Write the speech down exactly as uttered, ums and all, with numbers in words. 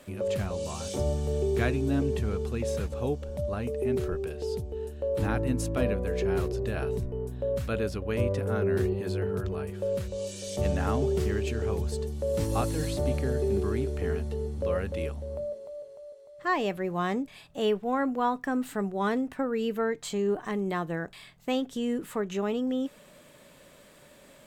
of child loss, guiding them to a place of hope, light, and purpose, not in spite of their child's death, but as a way to honor his or her life. And now, here is your host, author, speaker, and bereaved parent, Laura Diehl. Hi, everyone. A warm welcome from one bereaver to another. Thank you for joining me.